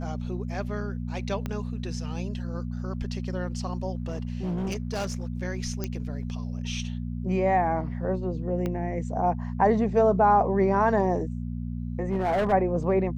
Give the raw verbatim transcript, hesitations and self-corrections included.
uh, whoever, I don't know who designed her, her particular ensemble, but mm-hmm. it does look very sleek and very polished. Yeah, hers was really nice. Uh, how did you feel about Rihanna's? Because, you know, everybody was waiting